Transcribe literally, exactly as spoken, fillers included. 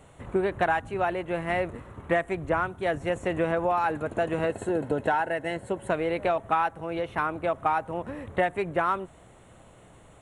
क्योंकि कराची वाले जो है ट्रैफिक जाम की अज़ियत से जो है वो अलबत्ता जो है दो चार रहते हैं। सुबह सवेरे के औकात हों या शाम के औकात हों, ट्रैफिक जाम